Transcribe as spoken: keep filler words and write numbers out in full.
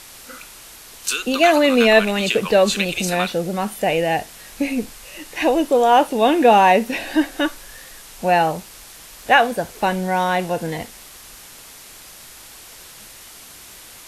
You're going to win me over when you put dogs in your commercials, I must say that. That was the last one, guys. Well, that was a fun ride, wasn't it?